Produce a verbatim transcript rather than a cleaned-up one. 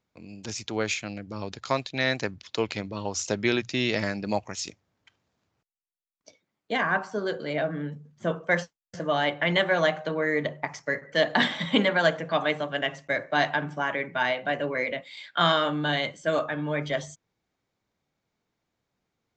um, the situation about the continent, and talking about stability and democracy. Yeah, absolutely. Um, so first of all, I, I never like the word expert. The, I never like to call myself an expert, but I'm flattered by by the word. Um, so I'm more just